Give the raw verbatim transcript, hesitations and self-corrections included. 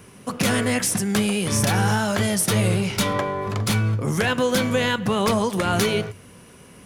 The guy next to me is out as day, rambled and rambled while he